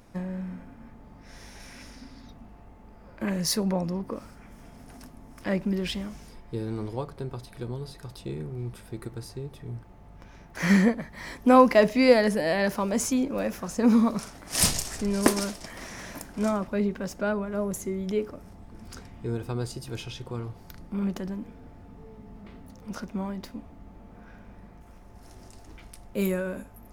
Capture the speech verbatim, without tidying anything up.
Euh, sur Bordeaux, quoi. Avec mes deux chiens. Il y a un endroit que tu aimes particulièrement dans ces quartiers où tu fais que passer tu... Non, au Capu, à la, à la pharmacie, ouais, forcément. Sinon, euh... non, après, j'y passe pas, ou alors c'est vidé, quoi. Et à la pharmacie, tu vas chercher quoi, alors? Mon méthadone. Mon traitement et tout. Et euh,